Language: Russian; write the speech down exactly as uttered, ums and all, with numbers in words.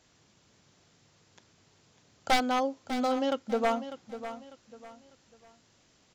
канал номер два